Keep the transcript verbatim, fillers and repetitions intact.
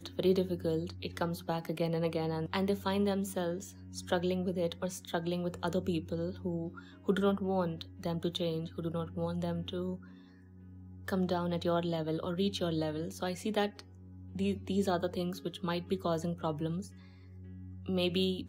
very difficult, it comes back again and again, and, and they find themselves struggling with it or struggling with other people who, who do not want them to change, who do not want them to come down at your level or reach your level. So I see that these, these are the things which might be causing problems. Maybe